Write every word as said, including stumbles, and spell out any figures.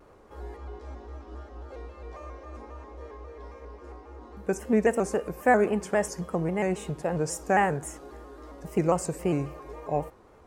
But for me that was a very interesting combination to understand the philosophy of